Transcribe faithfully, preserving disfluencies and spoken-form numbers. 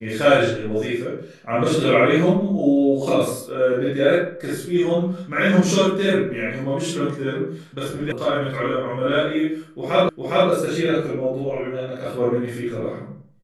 خارج الوظيفة عم بشتغل عليهم وخلص، آه، بدي أركز فيهم مع إنهم شورت تيرم، يعني هم مش لونج تيرم، بس بدي قائمة عملائي وحاب وحاب أستشيرك في الموضوع بما إنك أخبر مني فيك صراحة.